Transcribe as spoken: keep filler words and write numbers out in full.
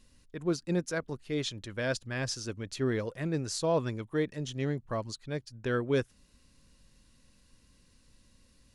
It was in its application to vast masses of material and in the solving of great engineering problems connected therewith.